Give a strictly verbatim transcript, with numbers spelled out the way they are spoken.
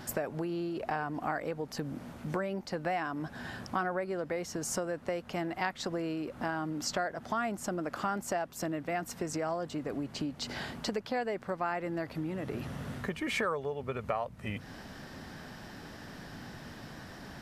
that we um, are able to bring to them on a regular basis so that they can actually um, start applying some of the concepts and advanced physiology that we teach to the care they provide in their community. Could you share a little bit about the